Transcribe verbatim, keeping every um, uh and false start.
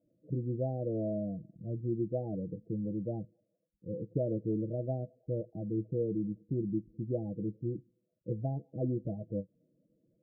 criticare, a giudicare, perché in verità è chiaro che il ragazzo ha dei seri disturbi psichiatrici e va aiutato.